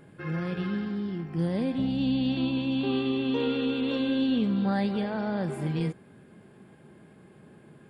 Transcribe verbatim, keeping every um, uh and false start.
Гори, гори, моя звезда.